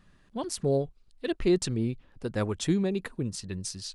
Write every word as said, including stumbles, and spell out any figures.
Once more, it appeared to me that there were too many coincidences.